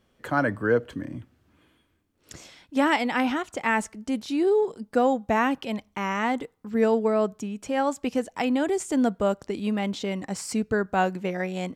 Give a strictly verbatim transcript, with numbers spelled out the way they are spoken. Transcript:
kind of gripped me. Yeah. And I have to ask, did you go back and add real world details? Because I noticed in the book that you mentioned a superbug variant